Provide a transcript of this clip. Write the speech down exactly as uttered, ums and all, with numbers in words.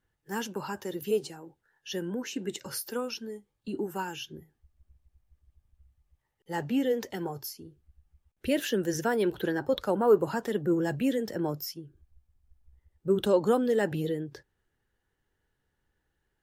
Nasz bohater wiedział, że musi być ostrożny i uważny. Labirynt emocji. Pierwszym wyzwaniem, które napotkał mały bohater, był labirynt emocji. Był to ogromny labirynt.